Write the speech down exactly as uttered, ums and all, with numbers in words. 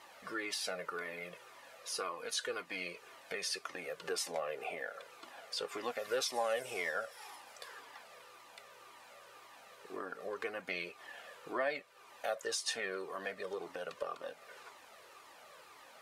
degrees centigrade. So it's going to be basically at this line here. So if we look at this line here, we're, we're going to be right at this two, or maybe a little bit above it.